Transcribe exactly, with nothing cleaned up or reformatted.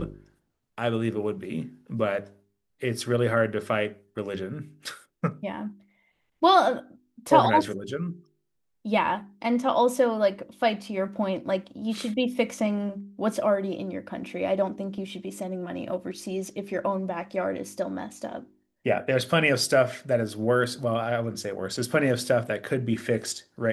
I believe it would be, but it's really hard to fight religion. Yeah. Well, to organized also, religion. Yeah. And to also like fight to your point, like you should be fixing what's already in your country. I don't think you should be sending money overseas if your own backyard is still messed up. Yeah, there's plenty of stuff that is worse. Well, I wouldn't say worse. There's plenty of stuff that could be fixed right